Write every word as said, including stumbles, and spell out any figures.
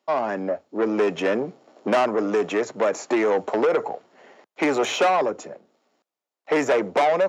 non-religion, non-religious, but still political. He's a charlatan. He's a bona